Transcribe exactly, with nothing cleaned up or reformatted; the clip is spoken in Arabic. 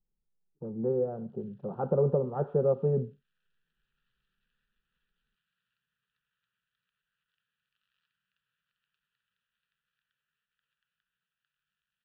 طب ليه يعني كده؟ طب حتى لو انت ما معكش رصيد.